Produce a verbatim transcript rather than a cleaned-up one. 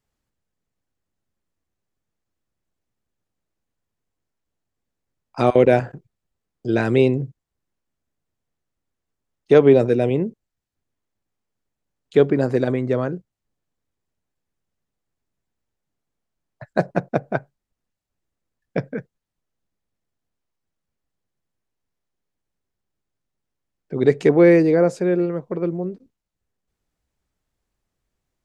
Ahora, Lamine, ¿qué opinas de Lamine? ¿Qué opinas de Lamine Yamal? ¿Tú crees que puede llegar a ser el mejor del mundo?